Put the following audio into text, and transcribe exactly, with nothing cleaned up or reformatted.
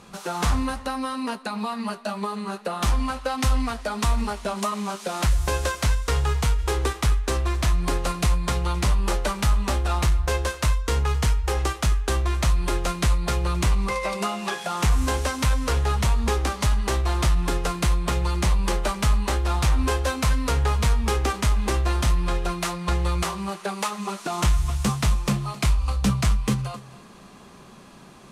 mata mata mata mata mata mata mata mata mata.